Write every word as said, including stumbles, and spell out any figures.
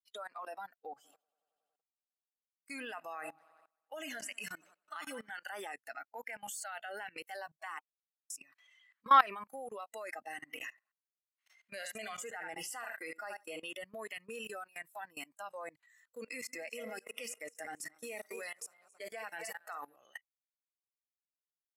vihdoin olevan ohi. Kyllä vain. Olihan se ihan tajunnan räjäyttävä kokemus saada lämmitellä bändisiä, maailman kuulua poikabändiä. Myös minun sydämeni särkyi kaikkien niiden muiden miljoonien fanien tavoin, kun yhtye ilmoitti keskeyttävänsä kiertueensa ja jäävänsä tauolle.